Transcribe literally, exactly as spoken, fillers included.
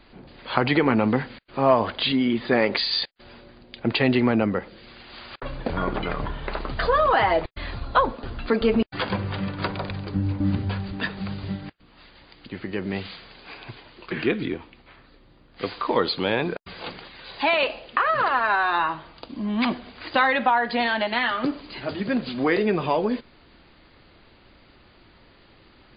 How'd you get my number? Oh, gee, thanks. I'm changing my number. Oh, no. Cloed! Oh, forgive me. You forgive me? Forgive you? Of course, man. Hey, ah! Sorry to barge in unannounced. Have you been waiting in the hallway?